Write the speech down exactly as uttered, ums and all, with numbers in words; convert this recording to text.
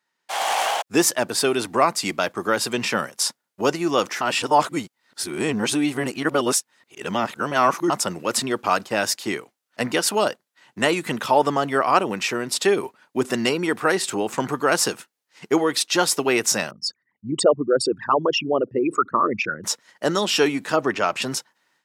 This episode is brought to you by Progressive Insurance. Whether you love trash or even hit them on what's in your podcast queue. And guess what? Now you can call them on your auto insurance too with the Name Your Price tool from Progressive. It works just the way it sounds. You tell Progressive how much you want to pay for car insurance, and they'll show you coverage options